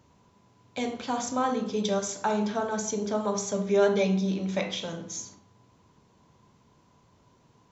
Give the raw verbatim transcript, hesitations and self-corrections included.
and plasma leakages are in turn a symptom of severe dengue infections